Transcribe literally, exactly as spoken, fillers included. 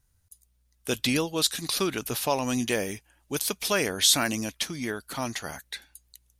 The deal was concluded the following day, with the player signing a two-year contract.